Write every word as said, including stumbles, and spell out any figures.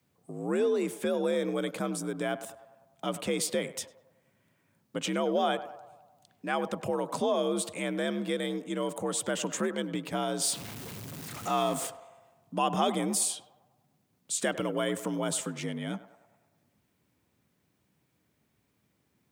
really fill in when it comes to the depth of K-State. But you know what? Now with the portal closed and them getting, you know, of course, special treatment because of Bob Huggins stepping away from West Virginia,